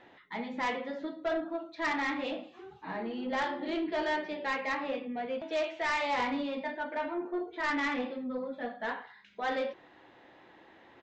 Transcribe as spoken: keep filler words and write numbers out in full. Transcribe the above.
आणि साडीचं सूत पण खूप छान आहे आणि लाल ग्रीन कलरचे काठ आहेत, मध्ये चेक्स आहे आणि याचा कपडा पण खूप छान आहे, तुम्ही बघू शकता क्वालिटी